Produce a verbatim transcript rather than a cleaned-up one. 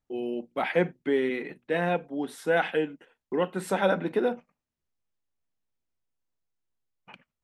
وبحب الدهب والساحل. رحت الساحل قبل كده.